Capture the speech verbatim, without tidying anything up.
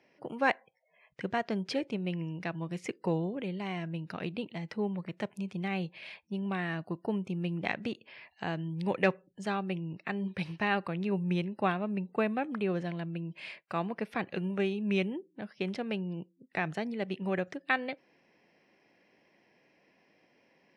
cũng vậy. Thứ ba tuần trước thì mình gặp một cái sự cố, đấy là mình có ý định là thu một cái tập như thế này, nhưng mà cuối cùng thì mình đã bị um, ngộ độc do mình ăn bánh bao có nhiều miến quá, và mình quên mất điều rằng là mình có một cái phản ứng với miến, nó khiến cho mình cảm giác như là bị ngộ độc thức ăn ấy.